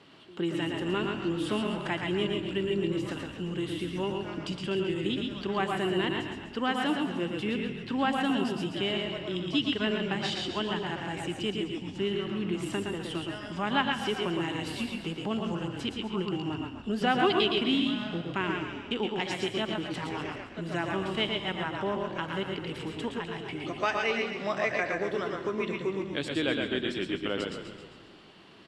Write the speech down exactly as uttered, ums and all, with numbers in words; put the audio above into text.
Présentement, nous sommes au cabinet du Premier ministre. Nous recevons dix tonnes de riz, trois cents nattes, trois cents couvertures, trois cents moustiquaires et dix grandes bâches qui ont la capacité de couvrir plus de cent personnes. Voilà ce qu'on a reçu des bonnes volontés pour le moment. Nous avons écrit au P A M et au H C R de Tawa. Nous avons fait un rapport avec des photos à l'appui. Est-ce que la durée de ces déplacements